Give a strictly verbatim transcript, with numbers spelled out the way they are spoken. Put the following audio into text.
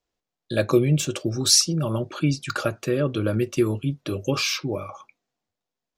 La commune se trouve aussi dans l'emprise du cratère de la météorite de Rochechouart.